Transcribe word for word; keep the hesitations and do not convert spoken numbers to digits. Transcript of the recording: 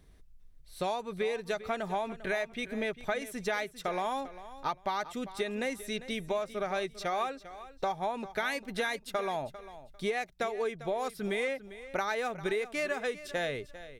सब बेर जखन हम ट्रैफिकमे फँसि जाइत छलहुँ आ पाछू चेन्नई सिटी बस रहैत छल तऽ हम काँपि जाइत छलहुँ किएक तऽ ओहि बसमे प्रायः ब्रेके रहैत छै।